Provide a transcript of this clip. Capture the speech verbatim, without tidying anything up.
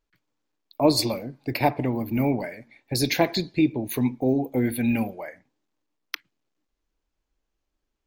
Oslo, the capital of Norway, has attracted people from all over Norway.